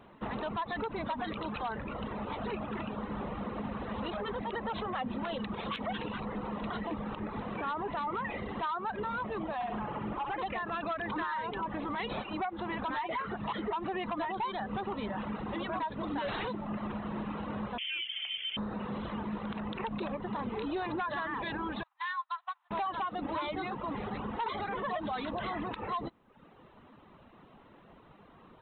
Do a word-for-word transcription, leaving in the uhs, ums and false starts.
To pasa kupię, pasa kupon. Myśmy do tego doszumać, win. Calma, calma, calma. Não, velho. Agora calma, agora já. E vamos subir com ela? Vamos subir com ela? Vira, só subir. Eu ia passar com ela. E hoje nós vamos ver o jogo. Não, calçada boêmia. Vamos para o comboio. Eu vou fazer o